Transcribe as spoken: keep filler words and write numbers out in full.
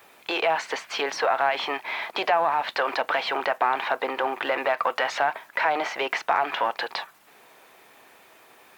ihr erstes Ziel zu erreichen, die dauerhafte Unterbrechung der Bahnverbindung Lemberg-Odessa, keineswegs beantwortet.